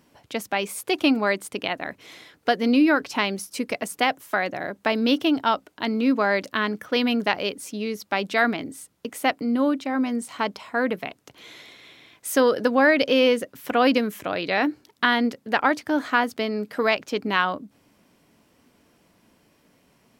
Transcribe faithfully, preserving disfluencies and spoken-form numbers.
just by sticking words together. But the New York Times took it a step further by making up a new word and claiming that it's used by Germans, except no Germans had heard of it. So the word is Freudenfreude, and the article has been corrected now.